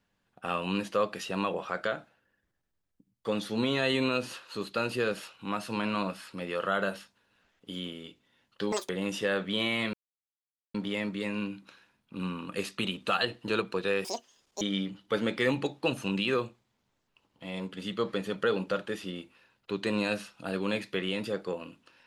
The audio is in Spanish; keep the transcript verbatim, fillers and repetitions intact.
a un estado que se llama Oaxaca. Consumí ahí unas sustancias más o menos medio raras y tuve una experiencia bien, bien, bien mm, espiritual, yo lo podría decir. Y pues me quedé un poco confundido. En principio pensé preguntarte si tú tenías alguna experiencia con